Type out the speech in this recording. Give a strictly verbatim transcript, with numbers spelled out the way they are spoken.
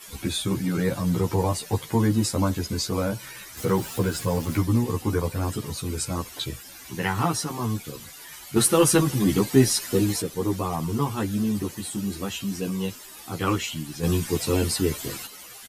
dopisu Jurie Andropova z odpovědi Samantě Smyslové, kterou odeslal v dubnu roku devatenáct set osmdesát tři. Drahá Samanto, dostal jsem tvůj dopis, který se podobá mnoha jiným dopisům z vaší země a dalších zemí po celém světě.